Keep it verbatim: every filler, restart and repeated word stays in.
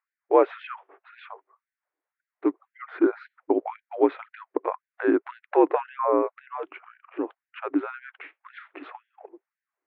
Ouais, c'est sûr, c'est sûr. Donc c'est c'est pour moi pour moi, c'est le cas pas et toi toi tu as déjà tu genre tu as des amis avec qui qui sont